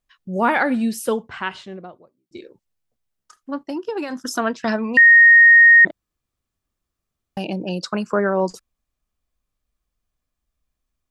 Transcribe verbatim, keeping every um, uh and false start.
Why are you so passionate about what you do? Well, thank you again for so much for having me. I am a twenty-four-year-old